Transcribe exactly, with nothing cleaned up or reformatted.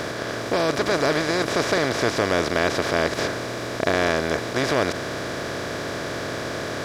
Well, it depends. I mean, it's the same system as Mass Effect, and these ones